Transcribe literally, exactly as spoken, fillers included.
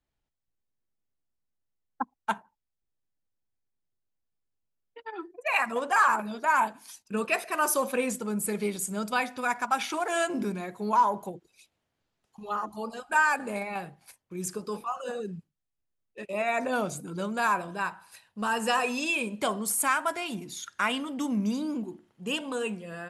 É, não dá, não dá. Tu não quer ficar na sofrência tomando cerveja, senão tu vai, tu vai acabar chorando, né? Com o álcool. Com o álcool não dá, né? Por isso que eu tô falando. É, não, senão não dá, não dá. Mas aí, então, no sábado é isso. Aí no domingo, de manhã.